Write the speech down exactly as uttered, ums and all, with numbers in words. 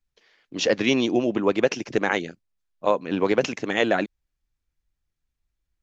مش قادرين يقوموا بالواجبات الاجتماعيه. اه الواجبات الاجتماعيه اللي عليهم